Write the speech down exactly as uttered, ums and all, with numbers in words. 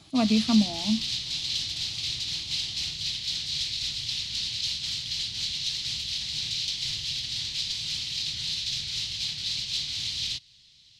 สวัสดีค่ะหมอ